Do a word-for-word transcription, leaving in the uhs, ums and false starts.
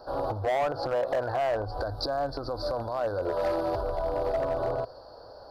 Bonds may enhance the chances of survival.